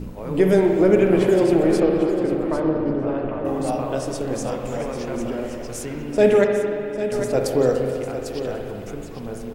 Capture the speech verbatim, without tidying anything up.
Given limited materials and resources, the primer will be designed without necessary side directs. Side directs, that's where, that's where.